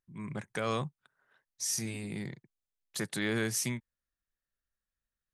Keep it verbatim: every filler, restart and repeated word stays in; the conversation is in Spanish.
mercado si, si tuviese